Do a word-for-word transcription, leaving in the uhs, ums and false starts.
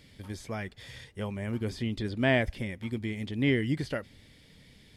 If it's like, yo, man, we're going to send you to this math camp. You can be an engineer. You can start